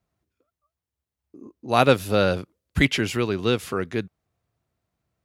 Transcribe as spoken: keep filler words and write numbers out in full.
A lot of, uh, preachers really live for a good